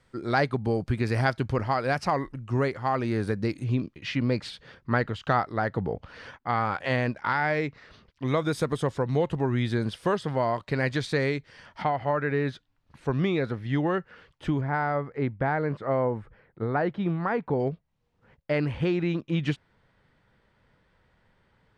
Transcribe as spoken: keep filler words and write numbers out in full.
likable because they have to put Harley. That's how great Harley is, that they he she makes Michael Scott likable. Uh, and I love this episode for multiple reasons. First of all, can I just say how hard it is for me as a viewer to have a balance of liking Michael and hating Idris